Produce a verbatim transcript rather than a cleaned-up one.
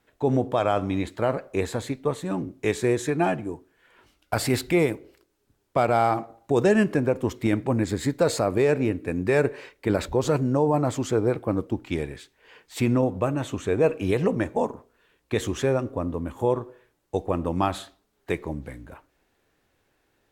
como para administrar esa situación, ese escenario. Así es que para poder entender tus tiempos necesitas saber y entender que las cosas no van a suceder cuando tú quieres, sino van a suceder, y es lo mejor, que sucedan cuando mejor o cuando más te convenga.